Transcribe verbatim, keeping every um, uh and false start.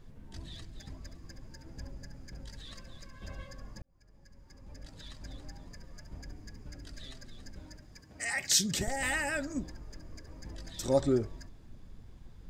Action Cam! Trottel.